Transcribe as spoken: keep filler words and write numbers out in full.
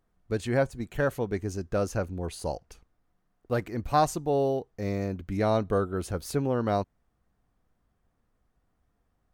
but you have to be careful because it does have more salt. Like Impossible and Beyond Burgers have similar amounts